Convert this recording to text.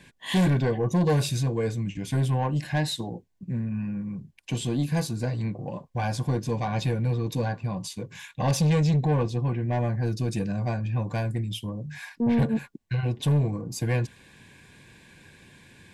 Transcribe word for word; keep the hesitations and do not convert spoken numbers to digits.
对对对，我做的其实我也这么觉得，所以说一开始我嗯，就是一开始在英国我还是会做饭，而且那个时候做的还挺好吃。然后新鲜劲过了之后，就慢慢开始做简单的饭，就像我刚才跟你说的，嗯。就是中午随便